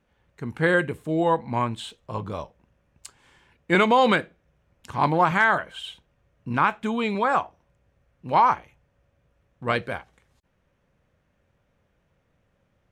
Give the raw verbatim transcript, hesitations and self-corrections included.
compared to four months ago. In a moment, Kamala Harris, not doing well. Why? Right back.